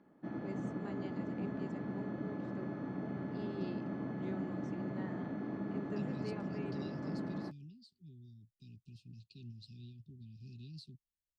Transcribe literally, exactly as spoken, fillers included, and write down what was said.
Pues mañana se empieza el concurso y yo no sé nada. Entonces ¿Pero le es iba a para pedir un consejo. inteligencias personas o para personas que no sabían jugar ajedrez?